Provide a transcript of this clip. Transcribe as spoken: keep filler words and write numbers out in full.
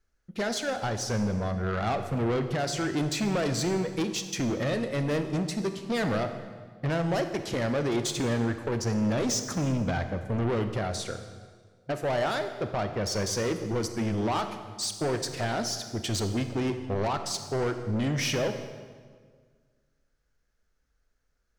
Rodecaster, I send the monitor out from the Rodecaster into my Zoom H two N and then into the camera. And unlike the camera, the H two N records a nice clean backup from the Rodecaster. F Y I, the podcast I saved was the Lock Sportscast, which is a weekly Lock Sport news show.